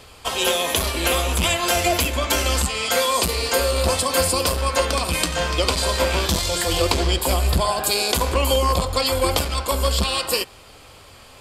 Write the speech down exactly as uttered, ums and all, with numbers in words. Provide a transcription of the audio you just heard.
So you do it and party. Couple more buckle, you and a couple shorty.